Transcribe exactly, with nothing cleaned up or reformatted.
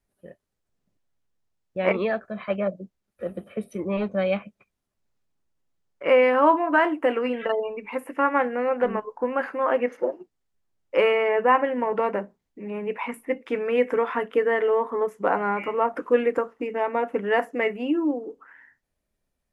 يعني ايه اكتر حاجة بت... بتحسي ان هي تريحك؟ إيه هو موضوع التلوين ده، يعني بحس فاهمة ان انا لما مم. بكون مخنوقة جدا إيه بعمل الموضوع ده، يعني بحس بكمية راحة كده، اللي هو خلاص بقى انا طلعت كل طاقتي فاهمة في الرسمة دي